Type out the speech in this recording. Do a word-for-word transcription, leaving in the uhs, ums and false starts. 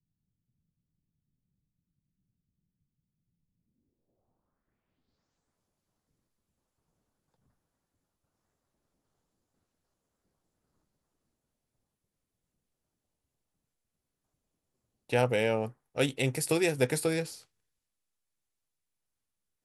Ya veo. Oye, ¿en qué estudias? ¿De qué estudias?